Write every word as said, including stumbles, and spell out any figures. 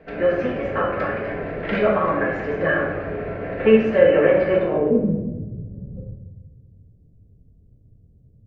Your seat is upright, and your armrest is down. Please stow your individual...